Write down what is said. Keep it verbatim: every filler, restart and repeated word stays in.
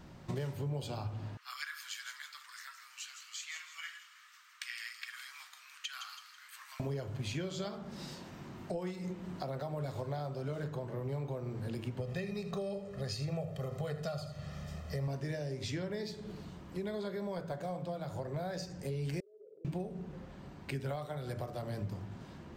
También fuimos a, a ver el funcionamiento, por ejemplo, de un Centro Siempre, que, que lo vimos con mucha, de forma muy auspiciosa. Hoy arrancamos la jornada en Dolores con reunión con el equipo técnico, recibimos propuestas en materia de adicciones y una cosa que hemos destacado en todas las jornadas es el gran equipo que trabaja en el departamento.